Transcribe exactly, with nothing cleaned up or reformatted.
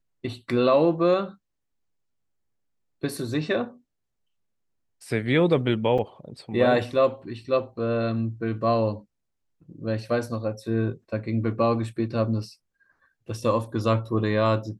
Ich glaube, bist du sicher? Sevilla oder Bilbao? Eins von Ja, beiden. ich glaube, ich glaube, ähm, Bilbao. Weil ich weiß noch, als wir da gegen Bilbao gespielt haben, dass, dass da oft gesagt wurde, ja,